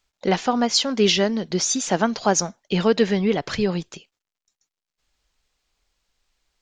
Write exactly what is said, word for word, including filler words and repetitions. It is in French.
La formation des jeunes de six à vingt-trois ans est redevenue la priorité.